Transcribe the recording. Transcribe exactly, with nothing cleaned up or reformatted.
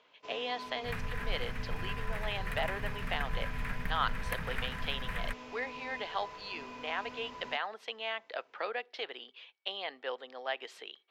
A S A is committed to leaving the land better than we found it, not simply maintaining it. We're here to help you navigate the balancing act of productivity and building a legacy.